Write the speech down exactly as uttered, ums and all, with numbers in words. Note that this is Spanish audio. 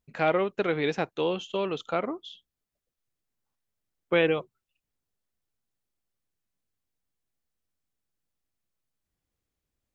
¿Carro te refieres a todos, todos los carros? Pero,